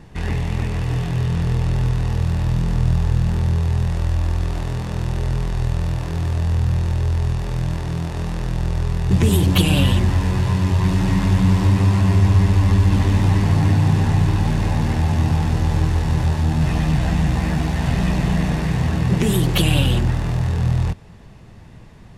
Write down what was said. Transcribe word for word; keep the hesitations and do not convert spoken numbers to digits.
Begin. Begin.